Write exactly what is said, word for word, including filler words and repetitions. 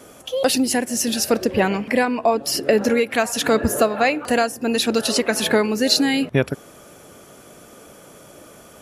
osiemdziesiąt artystyczne z fortepianu. Gram od drugiej klasy szkoły podstawowej. Teraz będę szła do trzeciej klasy szkoły muzycznej. Ja tak